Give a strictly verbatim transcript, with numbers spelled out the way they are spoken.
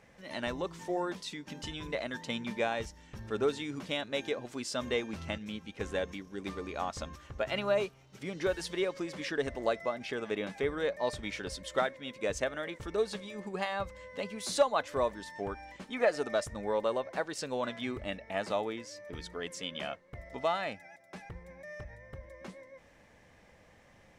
and I look forward to continuing to entertain you guys. For those of you who can't make it, hopefully someday we can meet, because that'd be really, really awesome. But anyway, if you enjoyed this video, please be sure to hit the like button, share the video, and favorite it. Also, be sure to subscribe to me if you guys haven't already. For those of you who have, thank you so much for all of your support. You guys are the best in the world. I love every single one of you, and as always, it was great seeing ya. Bye-bye.